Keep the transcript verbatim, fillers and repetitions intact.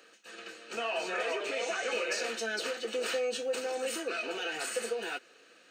No, man, you can't do it. Sometimes we have to do things you wouldn't normally do, no matter how difficult, how